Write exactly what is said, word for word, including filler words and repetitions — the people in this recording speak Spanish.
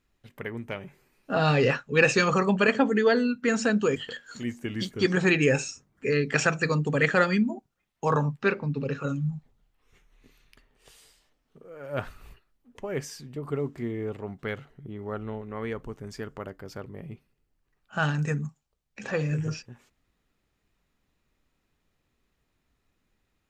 Pues pregúntame. Ah, ya. Hubiera sido mejor con pareja, pero igual piensa en tu ex. Listo, ¿Y listo. qué preferirías? Eh, ¿casarte con tu pareja ahora mismo o romper con tu pareja ahora mismo? Ah, pues yo creo que romper. Igual no, no había potencial para casarme ahí. Ah, entiendo. Está bien, entonces.